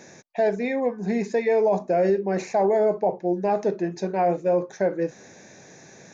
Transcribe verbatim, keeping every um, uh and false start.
Heddiw, ymhlith ei aelodau, mae llawer o bobl nad ydynt yn arddel crefydd.